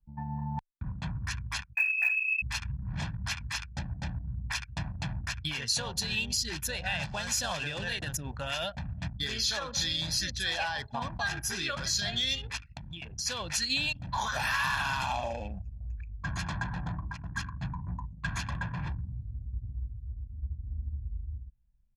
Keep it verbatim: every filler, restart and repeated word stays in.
野兽之音是最爱欢笑流泪的组合，野兽之音是最爱狂放自由的声音，野兽之音，哇哦！